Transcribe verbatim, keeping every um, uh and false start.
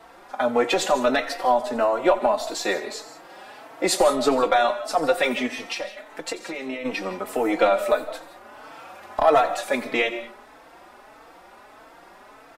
and we're just on the next part in our Yachtmaster series. This one's all about some of the things you should check, particularly in the engine room before you go afloat. I like to think of the engine